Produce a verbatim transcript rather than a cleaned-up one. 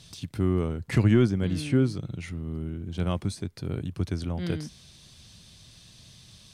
petit peu euh, curieuse et malicieuse. Mmh. Je, j'avais un peu cette euh, hypothèse-là en mmh. tête.